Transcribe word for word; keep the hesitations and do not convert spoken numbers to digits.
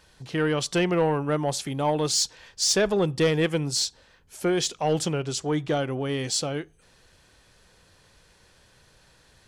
Kyrgios, De Minaur and Ramos Vinolas, Seville and Dan Evans first alternate as we go to air. So